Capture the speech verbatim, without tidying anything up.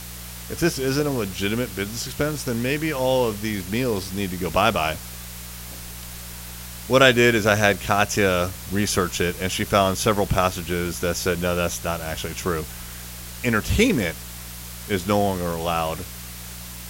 If this isn't a legitimate business expense, then maybe all of these meals need to go bye-bye. What I did is I had Katya research it, and she found several passages that said, no, that's not actually true. Entertainment is no longer allowed